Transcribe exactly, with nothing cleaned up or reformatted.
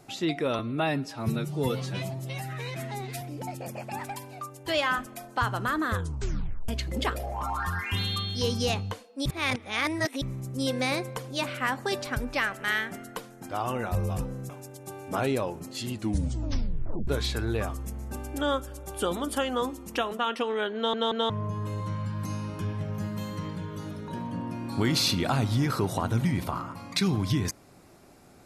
是一个漫长的过程。对呀，爸爸妈妈在成长。爷爷，你看安娜，你们也还会成长吗？当然了，满有基督的身量。那怎么才能长大成人呢？呢呢？唯喜爱耶和华的律法，昼夜。